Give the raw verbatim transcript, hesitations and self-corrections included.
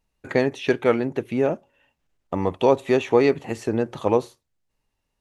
كانت الشركة اللي انت فيها اما بتقعد فيها شوية بتحس ان انت خلاص